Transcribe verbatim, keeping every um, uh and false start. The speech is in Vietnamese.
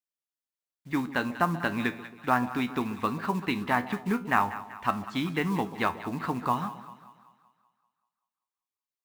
Dù tận tâm tận lực, Đoàn Tùy Tùng vẫn không tìm ra chút nước nào, thậm chí đến một giọt cũng không có.